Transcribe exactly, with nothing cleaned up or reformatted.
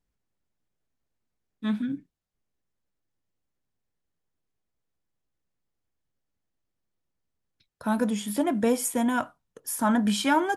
Hı hı. Kanka düşünsene beş sene sana bir şey anlatıyor.